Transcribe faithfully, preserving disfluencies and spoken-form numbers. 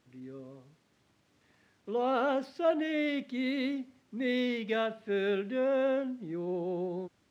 diyor. Lassane ki niga földön jó.